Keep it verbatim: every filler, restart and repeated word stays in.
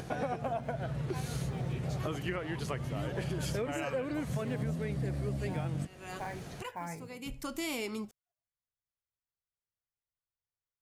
I was like, you, you're just like, sorry. It would have been fun if he was playing, if he was playing guns. Però questo che hai detto te mi